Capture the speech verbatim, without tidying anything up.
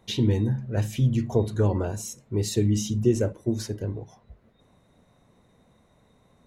Chimène, la fille du comte Gormas, mais celui-ci désapprouve cet amour.